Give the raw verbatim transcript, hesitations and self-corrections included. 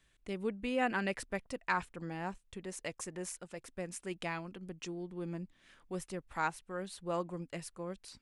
There would be an unexpected aftermath to this exodus of expensively gowned and bejeweled women with their prosperous, well-groomed escorts.